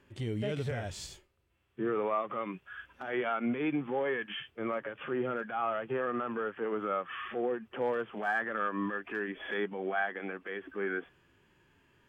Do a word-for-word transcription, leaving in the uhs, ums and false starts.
Thank you. You're Thank the you, best. Sir. You're welcome. I uh, maiden voyage in like a three hundred dollars. I can't remember if it was a Ford Taurus wagon or a Mercury Sable wagon. They're basically this